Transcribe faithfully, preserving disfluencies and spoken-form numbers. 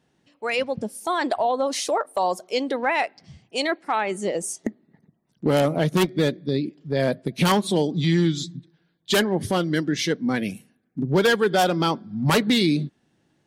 We're able to fund all those shortfalls, indirect enterprises. Well, I think that the that the council used general fund membership money, whatever that amount might be,